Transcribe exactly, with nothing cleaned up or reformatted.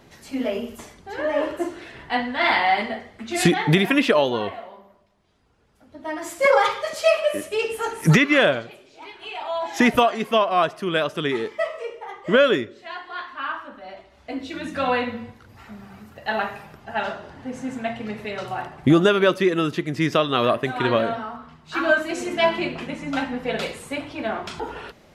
Too late. Too late. And then, do you so remember? Did you finish it all though? But then I still ate the chicken Caesar. Did you? Yeah. She didn't eat it all. So you thought, you thought, oh, it's too late, I'll still eat it. Yeah. Really? She had like half of it, and she was going, like, oh, this is making me feel like. You'll never be able to eat another chicken Caesar salad now without thinking no, about it. She goes, this is making, this is making me feel a bit sick, you know.